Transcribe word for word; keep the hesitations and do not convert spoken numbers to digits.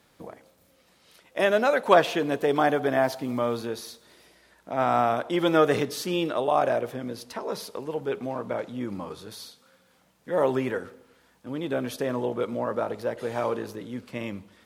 And another question that they might have been asking Moses, uh, even though they had seen a lot out of him, is tell us a little bit more about you, Moses. You're our leader, and we need to understand a little bit more about exactly how it is that you came